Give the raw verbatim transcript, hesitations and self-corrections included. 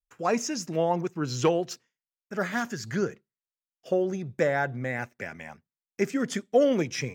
twice as long with results that are half as good. Holy bad math, Batman. If you were to only change